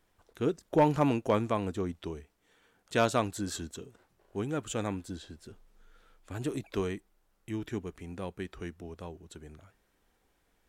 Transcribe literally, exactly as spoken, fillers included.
可是光他们官方的就一堆，加上支持者，我应该不算他们支持者，反正就一堆 YouTube 频道被推播到我这边来。